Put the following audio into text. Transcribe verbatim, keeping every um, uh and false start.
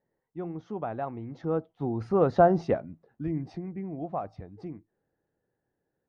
用数百辆民车阻塞山险，令清兵无法前进。